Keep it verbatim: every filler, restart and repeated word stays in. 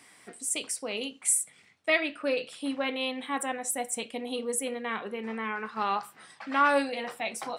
for six weeks. Very quick, he went in, had anaesthetic, and he was in and out within an hour and a half. No ill effects whatsoever.